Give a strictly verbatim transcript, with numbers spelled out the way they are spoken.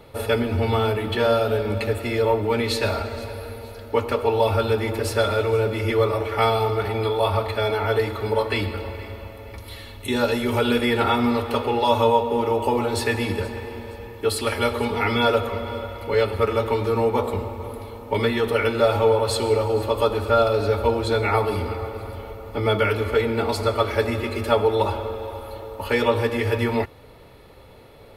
منهما رجالا كثيرا ونساء واتقوا الله الذي تساءلون به والأرحام إن الله كان عليكم رقيبا. يا أيها الذين آمنوا اتقوا الله وقولوا قولا سديدا يصلح لكم أعمالكم ويغفر لكم ذنوبكم ومن يطع الله ورسوله فقد فاز فوزا عظيما. أما بعد فإن أصدق الحديث كتاب الله وخير الهدي هدي محمد